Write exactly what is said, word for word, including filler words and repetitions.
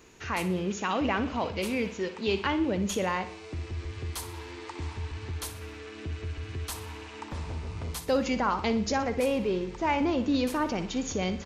海绵小两口的日子也安稳起来。都知道 Angelababy 在内地发展之前